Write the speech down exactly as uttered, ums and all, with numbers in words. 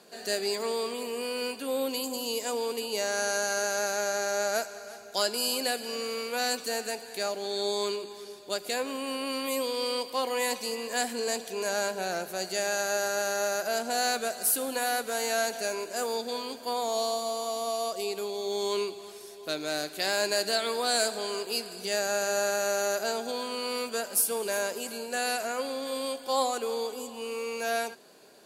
اتبعوا من دونه أولياء قليلا ما تذكرون وكم من قرية أهلكناها فجاءها بأسنا بياتا أو هم قائلون فما كان دعواهم إذ جاءهم بأسنا إلا أن قالوا إنا